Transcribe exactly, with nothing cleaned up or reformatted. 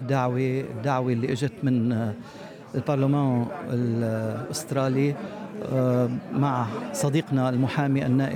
الدعوة الدعوة اللي اجت من البرلمان الاسترالي مع صديقنا المحامي النائب